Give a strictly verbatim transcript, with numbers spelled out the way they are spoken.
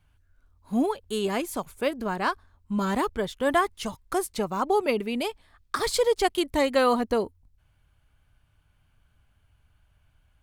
હું AI software દ્વારા મારા પ્રશ્નોના ચોક્કસ જવાબો મેળવીને આશ્ચર્યચકિત થઈ ગયો હતો.